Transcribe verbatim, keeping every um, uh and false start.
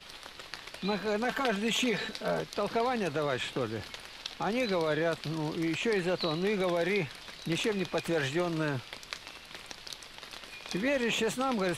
На, на каждый чих э, толкование давать, что ли? Они говорят, ну, еще из этого, ну и говори, ничем не подтвержденное. Верующие с нам, говорит,